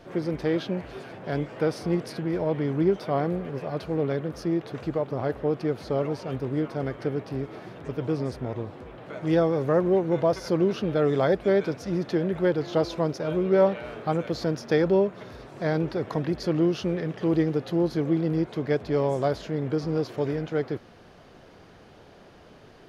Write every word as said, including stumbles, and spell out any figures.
presentation, and this needs to be all be real-time with ultra-low latency to keep up the high quality of service and the real-time activity with the business model. We have a very robust solution, very lightweight, it's easy to integrate, it just runs everywhere, one hundred percent stable, and a complete solution including the tools you really need to get your live streaming business for the interactive